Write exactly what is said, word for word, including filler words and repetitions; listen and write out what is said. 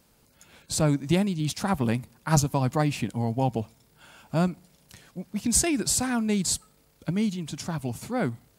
So the energy is travelling as a vibration or a wobble. Um, we can see that sound needs a medium to travel through.